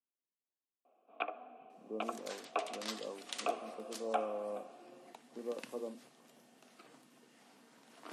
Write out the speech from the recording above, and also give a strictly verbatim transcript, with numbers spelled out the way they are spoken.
جميل أوي جميل أوي. انت كده كده خدم